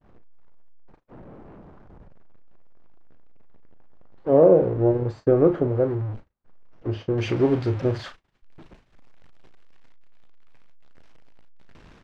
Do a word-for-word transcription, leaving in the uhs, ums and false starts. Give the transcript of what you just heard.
اه هو صيانتهم غالية، مش مش الروبوت ذات نفسه.